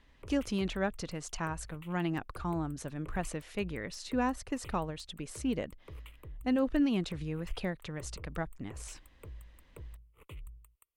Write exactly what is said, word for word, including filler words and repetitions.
Guilty interrupted his task of running up columns of impressive figures to ask his callers to be seated, and opened the interview with characteristic abruptness.